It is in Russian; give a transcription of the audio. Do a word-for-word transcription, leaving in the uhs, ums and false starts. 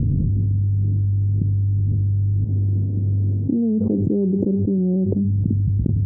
Мне не хватило бы терпения это.